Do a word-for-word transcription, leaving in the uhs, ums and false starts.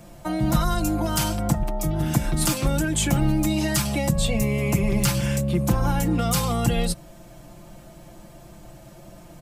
준비했겠지 기뻐할 너를